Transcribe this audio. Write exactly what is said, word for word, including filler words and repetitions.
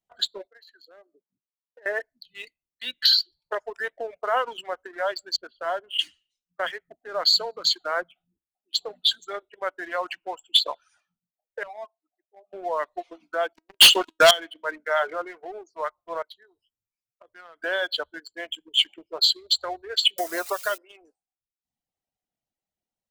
estou precisando é de Pix para poder comprar os materiais necessários para a recuperação da cidade. Estão precisando de material de construção. É óbvio que, como a comunidade muito solidária de Maringá já levou os donativos, a Bernadette, a presidente do Instituto Assim, estão neste momento a caminho